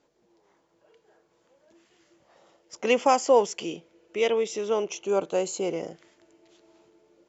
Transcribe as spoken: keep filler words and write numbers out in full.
склифосовский первый сезон четвертая серия